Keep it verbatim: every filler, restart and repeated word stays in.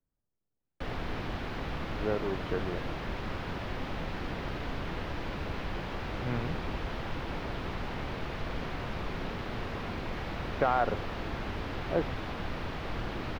ज़रूर, चलिए। हुँ। चार। अ